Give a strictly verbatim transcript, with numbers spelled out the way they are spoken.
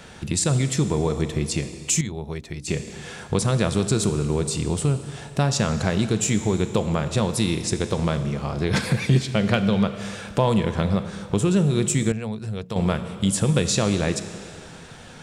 事实上 YouTube 我也会推荐，剧我也会推荐。我常讲说这是我的逻辑。我说大家想想看，一个剧或一个动漫，像我自己也是个动漫迷哈，这个也喜欢看动漫，包括我女儿看看。我说任何一个剧跟任何任何动漫，以成本效益来讲，